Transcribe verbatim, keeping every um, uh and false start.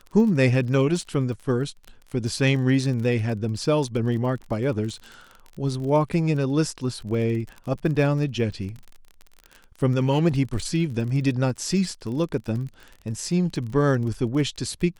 whom they had noticed from the first, for the same reason they had themselves been remarked by others, was walking in a listless way up and down the jetty. From the moment he perceived them, he did not cease to look at them, and seemed to burn with the wish to speak